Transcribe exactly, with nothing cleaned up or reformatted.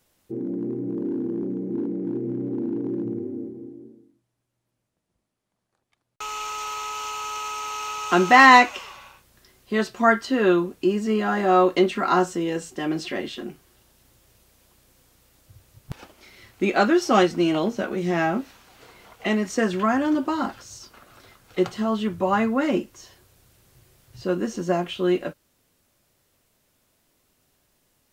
I'm back. Here's part two, E Z I O intraosseous demonstration. The other size needles that we have, and it says right on the box, it tells you by weight. So this is actually a